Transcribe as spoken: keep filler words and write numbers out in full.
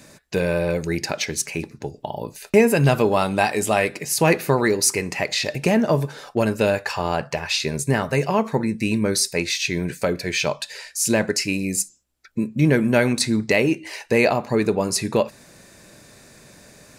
the retoucher is capable of. Here's another one that is like swipe for real skin texture, again of one of the Kardashians. Now, they are probably the most face-tuned, photoshopped celebrities, you know, known to date. They are probably the ones who got